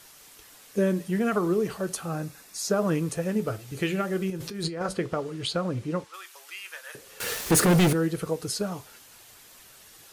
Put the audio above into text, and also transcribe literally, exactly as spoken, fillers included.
then you're going to have a really hard time selling to anybody because you're not going to be enthusiastic about what you're selling. If you don't really believe in it, it's going to be very difficult to sell.